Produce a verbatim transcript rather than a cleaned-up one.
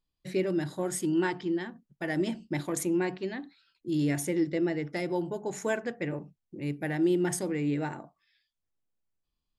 prefiero mejor sin máquina, para mí es mejor sin máquina y hacer el tema del Taibo un poco fuerte, pero eh, para mí más sobrellevado.